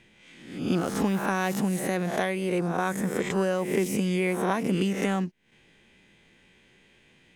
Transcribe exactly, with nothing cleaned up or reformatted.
you know, twenty-five, twenty-seven, thirty. They've been boxing for twelve, fifteen years. If I can beat them